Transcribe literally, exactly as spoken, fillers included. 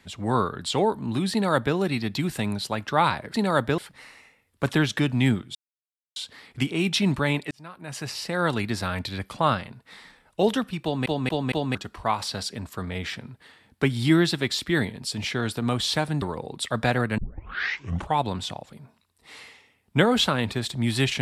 words, or losing our ability to do things like drive. Losing our ability. But there's good news. The aging brain is not necessarily designed to decline. Older people may be to process information, but years of experience ensures that most seventy-year-olds are better at problem solving. Neuroscientist, musician,